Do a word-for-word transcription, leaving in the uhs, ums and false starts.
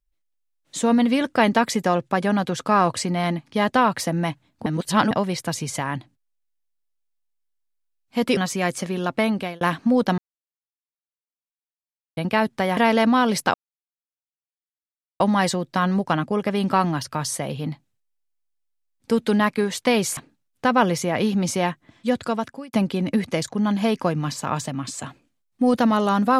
Suomen vilkkain taksitolppa jonotuskaaoksineen jää taaksemme, kun mut saanut ovista sisään. Heti sijaitsevilla penkeillä muutama käyttäjä räilee maallista omaisuuttaan mukana kulkeviin kangaskasseihin. Tuttu näky steissä, tavallisia ihmisiä, jotka ovat kuitenkin yhteiskunnan heikoimmassa asemassa. Muutamalla on vauva